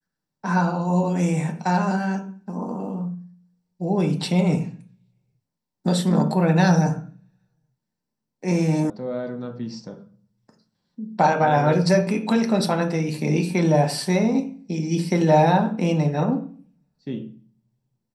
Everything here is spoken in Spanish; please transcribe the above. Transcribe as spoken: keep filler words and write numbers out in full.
Aoi, ato. Uy, che, no se me ocurre nada. Eh, Te voy a dar una pista. para, para ver, Eh, ya que, ¿cuál consonante dije? Dije la C y dije la N, ¿no? sí,